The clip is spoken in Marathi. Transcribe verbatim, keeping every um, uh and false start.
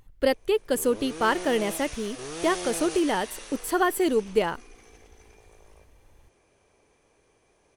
प्रत्येक कसोटी पार करण्यासाठी त्या कसोटीलाच उत्सवाचे रूप द्या.